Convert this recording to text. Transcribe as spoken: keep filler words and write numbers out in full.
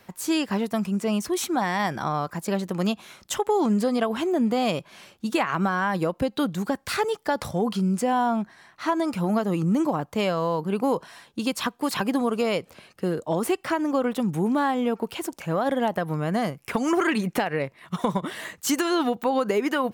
같이 가셨던 굉장히 소심한 어, 같이 가셨던 분이 초보 운전이라고 했는데 이게 아마 옆에 또 누가 타니까 더 긴장하는 경우가 더 있는 것 같아요. 그리고 이게 자꾸 자기도 모르게 그 어색하는 거를 좀 무마하려고 계속 대화를 하다 보면은 경로를 이탈을 해. 지도도 못 보고 내비도 못